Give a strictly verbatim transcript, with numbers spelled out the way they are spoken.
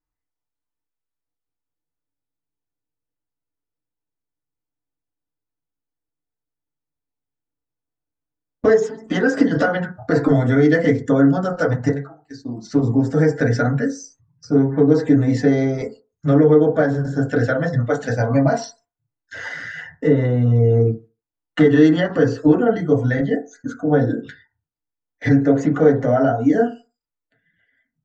Pues, vieras que yo también, pues como yo diría que todo el mundo también tiene como que su- sus gustos estresantes. Son juegos que uno dice, no lo juego para desestresarme, sino para estresarme más. Eh, que yo diría, pues, uno, League of Legends, que es como el, el tóxico de toda la vida.